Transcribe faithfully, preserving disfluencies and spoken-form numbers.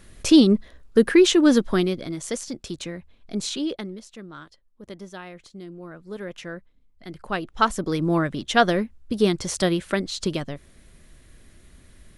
Teen, Lucretia was appointed an assistant teacher, and she and Mister Mott, with a desire to know more of literature, and quite possibly more of each other, began to study French together.